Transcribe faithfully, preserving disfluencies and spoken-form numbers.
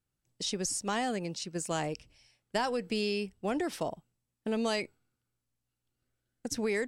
she was smiling and she was like, that would be wonderful. And I'm like, that's weird.